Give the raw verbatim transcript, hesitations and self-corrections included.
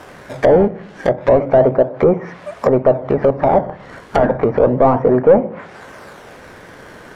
तेईस, सत्ताईस चार इकतीस और इकतीस और सात अड़तीस और वहाँ सिल के